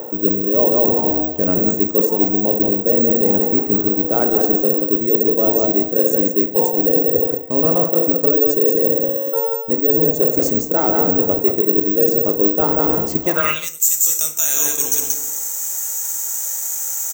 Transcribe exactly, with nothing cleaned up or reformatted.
duemilaotto, che analizza i costi degli immobili in vendita e in affitto in tutta Italia senza tuttavia occuparsi dei prezzi dei posti letto, ma una nostra piccola ricerca. Negli annunci affissi in strada, nelle bacheche delle diverse facoltà, si chiedono almeno centottanta euro per un